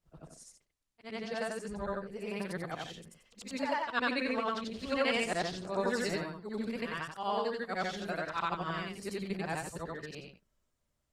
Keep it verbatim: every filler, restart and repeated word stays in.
And just as more answer your questions. I'm going to be launching Q and A sessions over Zoom where you can ask all of your questions that are top of mind so you can ask the team.